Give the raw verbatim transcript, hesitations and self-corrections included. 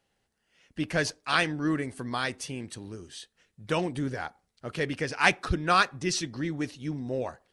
because I'm rooting for my team to lose. Don't do that, okay? Because I could not disagree with you more.